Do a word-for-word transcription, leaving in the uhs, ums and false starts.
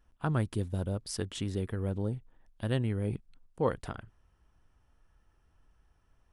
"I might give that up," said Cheesacre readily, "at any rate, for a time."